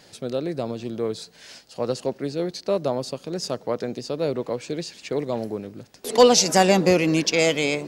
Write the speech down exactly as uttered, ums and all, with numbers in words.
მედალი დამაჯილდოეს სხვადასხვა პრიზებით და დამასახელეს საკვატენტისა და ევროკავშირის რჩეულ გამოგონებლად. სკოლაში ძალიან ბევრი ნიჭიერი